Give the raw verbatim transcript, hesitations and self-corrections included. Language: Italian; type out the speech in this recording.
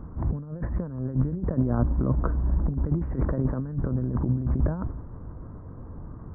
Una versione alleggerita di AdBlock impedisce il caricamento delle pubblicità